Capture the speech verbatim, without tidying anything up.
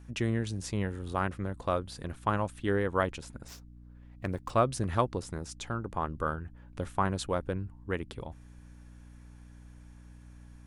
juniors and seniors resigned from their clubs in a final fury of righteousness, and the clubs in helplessness turned upon Byrne their finest weapon, ridicule.